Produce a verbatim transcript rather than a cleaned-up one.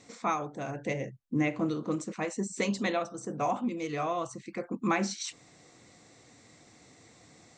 falta até, né? Quando, quando você faz, você se sente melhor, você dorme melhor, você fica com mais